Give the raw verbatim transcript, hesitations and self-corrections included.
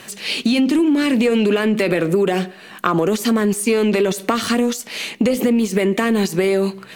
Y entre un mar de ondulante verdura, amorosa mansión de los pájaros, desde mis ventanas veo